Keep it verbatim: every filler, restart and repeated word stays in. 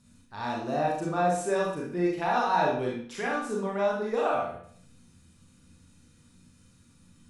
I laughed to myself to think how I would trounce him around the yard.